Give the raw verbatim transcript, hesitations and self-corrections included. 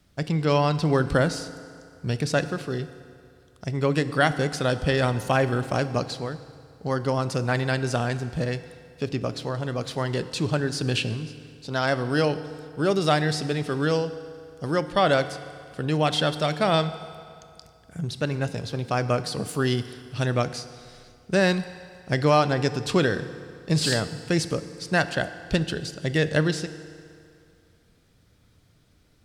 I can go on to WordPress, make a site for free. I can go get graphics that I pay on Fiverr five bucks for, or go on to ninety-nine Designs and pay fifty bucks for, one hundred bucks for, and get two hundred submissions. So now I have a real, real designer submitting for real, a real product for new watch straps dot com. I'm spending nothing. I'm spending five bucks or free, one hundred bucks. Then I go out and I get the Twitter, Instagram, Facebook, Snapchat, Pinterest. I get every single